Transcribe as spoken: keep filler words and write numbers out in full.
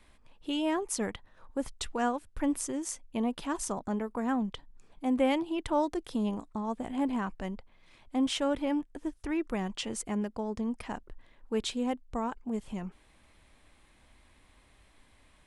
He answered, "With twelve princes in a castle underground." And then he told the king all that had happened, and showed him the three branches and the golden cup which he had brought with him.